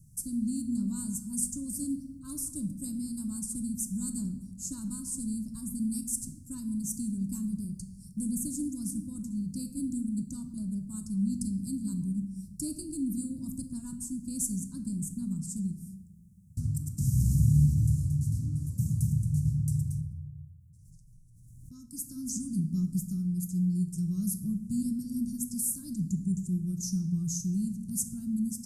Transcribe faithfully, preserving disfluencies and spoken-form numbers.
Muslim League Nawaz has chosen ousted Premier Nawaz Sharif's brother, Shahbaz Sharif, as the next prime ministerial candidate. The decision was reportedly taken during a top-level party meeting in London, taking in view of the corruption cases against Nawaz Sharif. Pakistan's ruling Pakistan Muslim League Nawaz or P M L N has decided to put forward Shahbaz Sharif as Prime Minister.